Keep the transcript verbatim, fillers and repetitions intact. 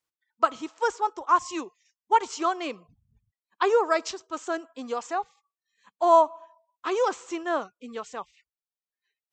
But he first wants to ask you, what is your name? Are you a righteous person in yourself? Or are you a sinner in yourself?